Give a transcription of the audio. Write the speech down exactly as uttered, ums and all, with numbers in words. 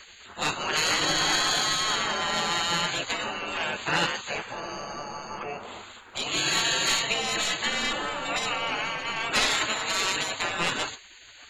وأولئك هم الفاسقون إلا الذين تابوا من بعد ذلك